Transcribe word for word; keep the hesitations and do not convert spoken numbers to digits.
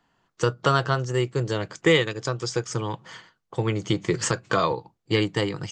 雑多な感じで行くんじゃなくて、なんかちゃんとしたその、コミュニティというかサッカーをやりたいような